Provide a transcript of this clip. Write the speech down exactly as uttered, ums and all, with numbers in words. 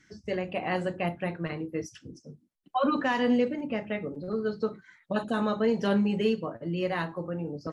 त्यसलाई as a क्याट्राक्ट manifest हुन्छ। अरू कारणले पनि क्याट्राक्ट हुन्छ, जस्तो बच्चामा पनि जन्मिँदै लिएर आएको पनि हुनसक्छ,